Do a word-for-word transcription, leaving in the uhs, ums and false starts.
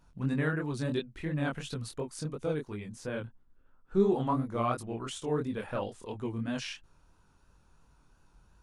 When the narrative was ended, Pir Napishtim spoke sympathetically and said, "Who among the gods will restore thee to health, O Gilgamesh?"